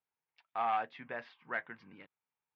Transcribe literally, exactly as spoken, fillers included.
uh, two best records in the N B A.